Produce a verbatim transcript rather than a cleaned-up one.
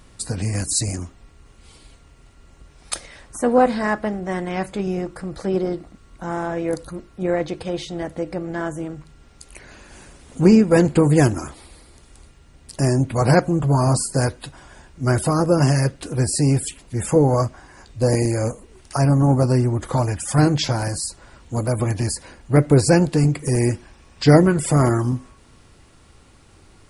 that he had seen. So what happened then after you completed uh, your your education at the gymnasium? We went to Vienna, and what happened was that my father had received before the, uh, I don't know whether you would call it franchise, whatever it is, representing a German firm